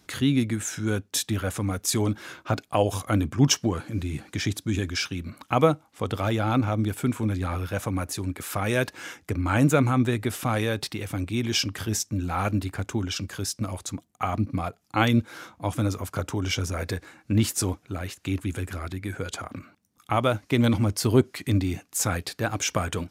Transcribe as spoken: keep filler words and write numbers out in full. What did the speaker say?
Kriege geführt. Die Reformation hat auch eine Blutspur in die Geschichtsbücher geschrieben. Aber vor drei Jahren haben wir fünfhundert Jahre Reformation gefeiert. Gemeinsam haben wir gefeiert. Die evangelischen Christen laden die katholischen Christen auch zum Abendmahl ein, auch wenn es auf katholischer Seite nicht so leicht geht, wie wir gerade gehört haben. Aber gehen wir nochmal zurück in die Zeit der Abspaltung.